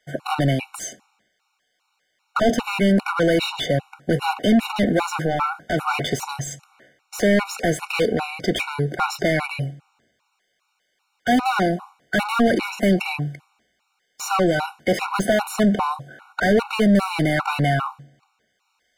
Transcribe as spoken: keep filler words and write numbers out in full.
dominates. Cultivating a relationship with the infinite reservoir of righteousness serves as the gateway to true prosperity. I know, I know what you're thinking. Sola, if it was that simple, I would be a millionaire by now.